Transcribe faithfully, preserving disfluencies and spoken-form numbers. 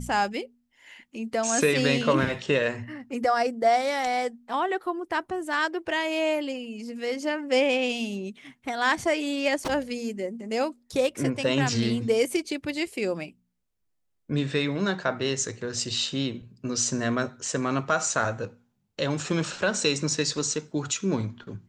sabe? Então, Sei bem como assim, é que é. então a ideia é, olha como tá pesado para eles, veja bem, relaxa aí a sua vida, entendeu? O que que você tem para mim Entendi. desse tipo de filme? Me veio um na cabeça que eu assisti no cinema semana passada. É um filme francês, não sei se você curte muito.